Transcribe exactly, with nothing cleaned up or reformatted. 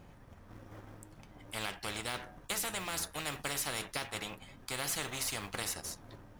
En la actualidad es además una empresa de catering que da servicio a empresas.